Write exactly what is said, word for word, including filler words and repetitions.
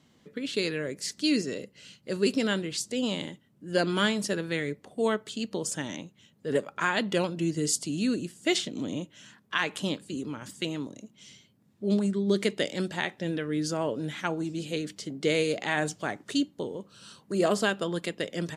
Appreciate it or excuse it if we can understand the mindset of very poor people saying that if I don't do this to you efficiently, I can't feed my family. When we look at the impact and the result and how we behave today as Black people, we also have to look at the impact